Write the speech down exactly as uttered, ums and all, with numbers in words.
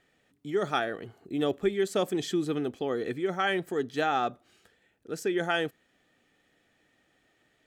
you're hiring. You know, put yourself in the shoes of an employer. If you're hiring for a job, let's say you're hiring